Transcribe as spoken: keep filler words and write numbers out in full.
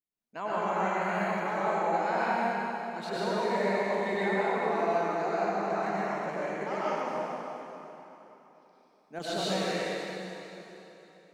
Now I'm I said, okay, okay, now Sunday.